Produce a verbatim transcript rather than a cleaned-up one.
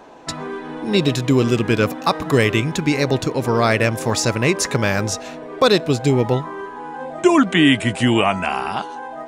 Needed to do a little bit of upgrading to be able to override M four seventy-eight's commands, but it was doable. Dulpi kikiwana.